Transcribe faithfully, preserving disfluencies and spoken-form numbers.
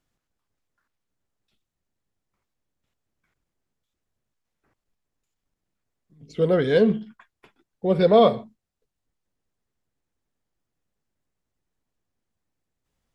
Suena bien. ¿Cómo se llamaba?